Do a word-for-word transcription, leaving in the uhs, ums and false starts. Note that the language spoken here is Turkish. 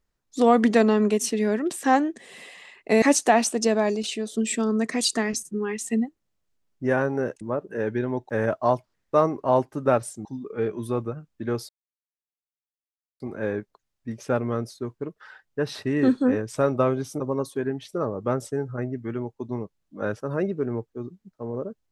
Zor bir dönem geçiriyorum. Sen e, kaç derste cebelleşiyorsun şu anda? Kaç dersin var senin? Yani var. E, benim o e, alttan altı dersim okul, e, uzadı. Biliyorsun e, bilgisayar mühendisliği okuyorum. Ya Hı şeyi hı. e, sen daha öncesinde bana söylemiştin ama ben senin hangi bölüm okuduğunu e, sen hangi bölüm okuyordun tam olarak?